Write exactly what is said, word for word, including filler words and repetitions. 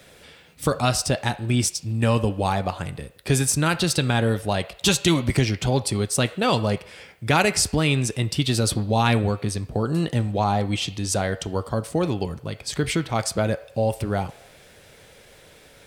for us to at least know the why behind it. Because it's not just a matter of like, just do it because you're told to. It's like, no, like God explains and teaches us why work is important and why we should desire to work hard for the Lord. Like Scripture talks about it all throughout.